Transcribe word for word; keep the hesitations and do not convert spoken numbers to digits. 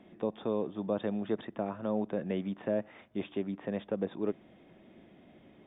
to, co zubaře může přitáhnout nejvíce, ještě více než ta bezúrodná